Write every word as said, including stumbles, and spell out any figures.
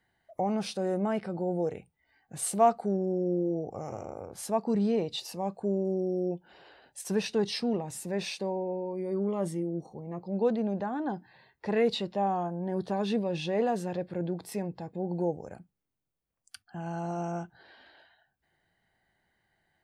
ono što joj majka govori, svaku, svaku riječ, svaku, sve što je čula, sve što joj ulazi u uho. I nakon godinu dana kreće ta neutaživa želja za reprodukcijom takvog govora.